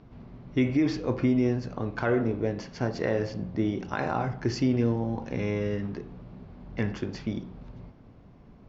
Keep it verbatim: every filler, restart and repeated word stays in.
He gives opinions on current events such as the I R casino and entrance fee.